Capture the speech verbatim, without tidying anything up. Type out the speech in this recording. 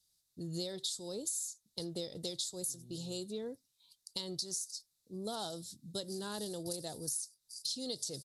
their choice and their, their choice of behavior, and just love, but not in a way that was punitive